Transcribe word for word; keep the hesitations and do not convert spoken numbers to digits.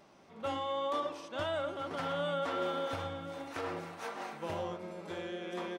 داشتم